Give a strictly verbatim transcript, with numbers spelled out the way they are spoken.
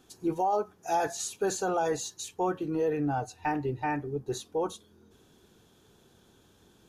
evolved as specialized sporting arenas hand in hand with the sports